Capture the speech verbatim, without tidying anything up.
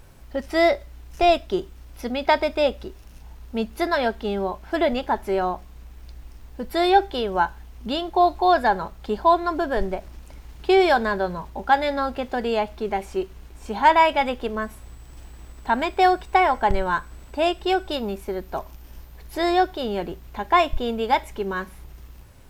普通、定期、積立定期、みっつの預金をフルに活用。普通預金は銀行口座の基本の部分で、給与などのお金の受け取りや引き出し、支払いができます。貯めておきたいお金は定期預金にすると、普通預金より高い金利がつきます。